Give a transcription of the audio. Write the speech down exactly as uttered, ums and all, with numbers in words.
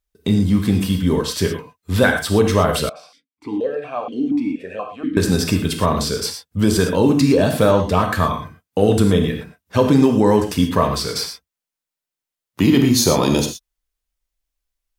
and you can keep yours too. That's what drives us. To learn how O D can help your business keep its promises, visit O D F L dot com. Old Dominion, helping the world keep promises. B two B selling is